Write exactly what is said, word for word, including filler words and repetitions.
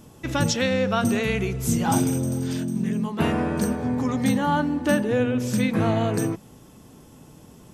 Faceva deliziar nel momento culminante del finale.